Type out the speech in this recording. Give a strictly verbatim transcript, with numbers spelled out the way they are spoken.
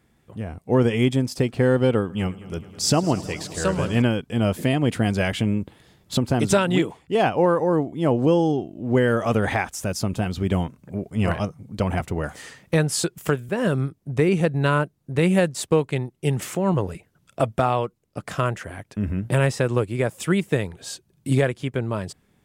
Yeah, or the agents take care of it, or you know, the, someone takes care someone. of it in a in a family transaction. Sometimes it's on we, you. Yeah, or or you know, we'll wear other hats that sometimes we don't you know right. uh, don't have to wear. And so for them, they had not they had spoken informally about a contract, mm-hmm. and I said, look, you got three things you got to keep in mind.